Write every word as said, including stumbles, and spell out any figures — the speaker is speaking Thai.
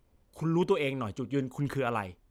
คุณรู้ตัวเองหน่อยจุดยืนคุณคืออะไร